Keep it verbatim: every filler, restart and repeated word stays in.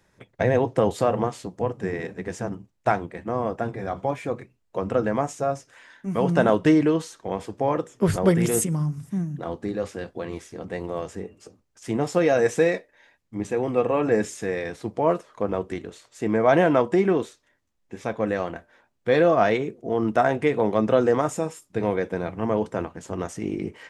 A mí me gusta usar más soporte de, de que sean tanques, ¿no? Tanques de apoyo, que- control de masas. Me gusta Ujú. Nautilus como support. Uf, Nautilus, buenísimo. Mm. Nautilus es buenísimo. Tengo, sí. Si no soy A D C, mi segundo rol es eh, support con Nautilus. Si me banean Nautilus, te saco Leona. Pero ahí un tanque con control de masas tengo que tener. No me gustan los que son así.